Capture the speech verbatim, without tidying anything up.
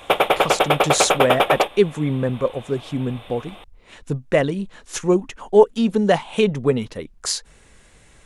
accustomed to swear at every member of the human body, the belly, throat, or even the head when it aches.